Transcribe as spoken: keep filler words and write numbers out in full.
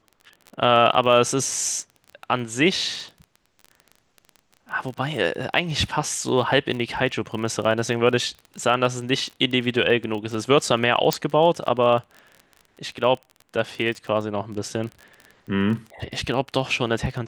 Äh, aber es ist an sich. Ah, wobei, äh, eigentlich passt so halb in die Kaiju-Prämisse rein. Deswegen würde ich sagen, dass es nicht individuell genug ist. Es wird zwar mehr ausgebaut, aber ich glaube, da fehlt quasi noch ein bisschen. Mhm. Ich glaube doch schon, Attack on